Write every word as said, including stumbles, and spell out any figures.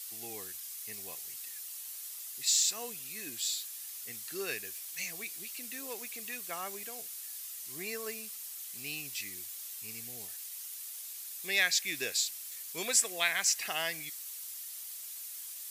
Lord in what we do. We're so used and good of, man, we, we can do what we can do, God. We don't really need you anymore. Let me ask you this. When was the last time you